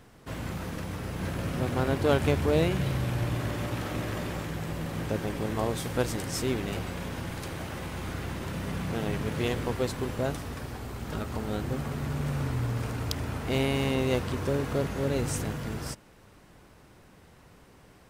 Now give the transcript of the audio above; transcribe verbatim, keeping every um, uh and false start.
Lo más natural que puede. Tengo el mouse súper sensible. Bueno, ahí me piden un poco de disculpas. Estaba acomodando. Eh, de aquí todo el cuerpo resta. Entonces